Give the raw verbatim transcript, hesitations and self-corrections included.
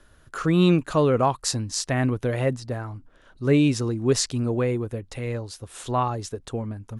Cream-colored oxen stand with their heads down, lazily whisking away with their tails the flies that torment them.